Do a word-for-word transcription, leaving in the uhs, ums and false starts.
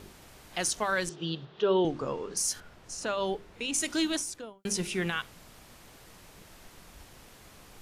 as far as the dough goes. So basically with scones, if you're not